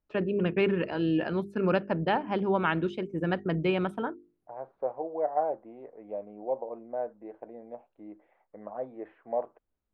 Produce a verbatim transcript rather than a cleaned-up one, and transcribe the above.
دي من غير ال- نص المرتب ده؟ هل هو ما عندوش التزامات مادية مثلا؟ هسا هو عادي، يعني وضعه المادي خلينا نحكي معيش مرته